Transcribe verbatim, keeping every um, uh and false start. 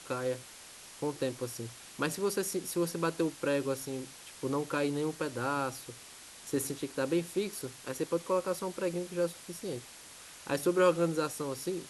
caia com o tempo, assim. Mas se você, se, se você bater o prego, assim, tipo, não cair nenhum pedaço, você sentir que tá bem fixo, aí você pode colocar só um preguinho que já é suficiente. Aí sobre a organização, assim,